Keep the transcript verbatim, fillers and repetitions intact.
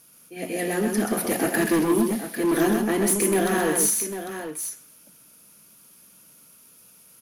Er erlangte auf der Akademie den Rang eines Generals.